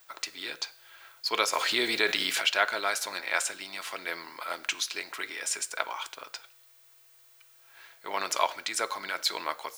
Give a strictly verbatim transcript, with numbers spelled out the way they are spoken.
aktiviert, sodass auch hier wieder die Verstärkerleistung in erster Linie von dem ähm, Juiced Link Reggae Assist erbracht wird. Wir wollen uns auch mit dieser Kombination mal kurz